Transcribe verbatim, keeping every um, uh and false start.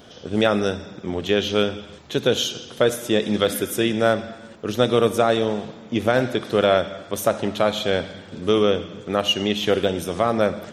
wymiany młodzieży, czy też kwestie inwestycyjne, różnego rodzaju eventy, które w ostatnim czasie były w naszym mieście organizowane.